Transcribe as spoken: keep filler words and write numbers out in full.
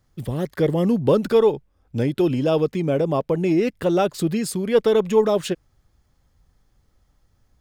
વાત કરવાનું બંધ કરો, નહીં તો લીલાવતી મેડમ આપણને એક કલાક સુધી સૂર્ય તરફ જોવડાવશે.